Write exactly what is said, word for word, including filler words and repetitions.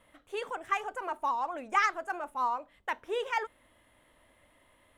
ที่คนไข้เขาจะมาฟ้องหรือญาติเขาจะมาฟ้องแต่พี่แค่